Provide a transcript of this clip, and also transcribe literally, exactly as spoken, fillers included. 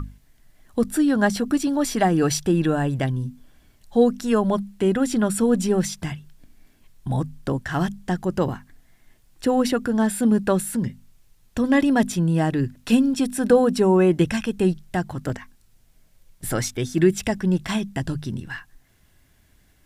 おつゆが食事ごしらえをしている間にほうきを持って路地の掃除をしたり、もっと変わったことは朝食が済むとすぐ隣町にある剣術道場へ出かけていったことだ。そして昼近くに帰った時には